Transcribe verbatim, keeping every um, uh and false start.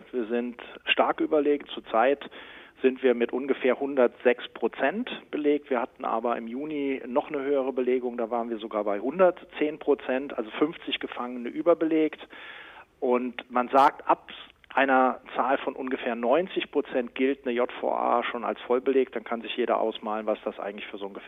Wir sind stark überlegt. Zurzeit sind wir mit ungefähr hundertsechs Prozent belegt. Wir hatten aber im Juni noch eine höhere Belegung. Da waren wir sogar bei hundertzehn Prozent, also fünfzig Gefangene überbelegt. Und man sagt, ab einer Zahl von ungefähr neunzig Prozent gilt eine J V A schon als vollbelegt. Dann kann sich jeder ausmalen, was das eigentlich für so ein